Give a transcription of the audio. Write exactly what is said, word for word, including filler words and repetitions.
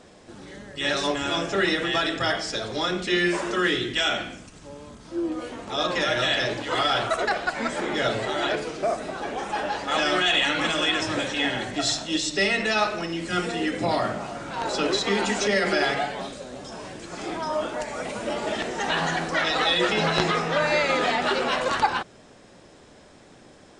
Yes, on, on three, everybody practice that. One, two, three, go. Okay, okay, all right. Here we go. All right. Now, we're ready. I'm going to lead us on the piano. You, you stand up when you come to your part. So scoot your chair back. And, and if you, if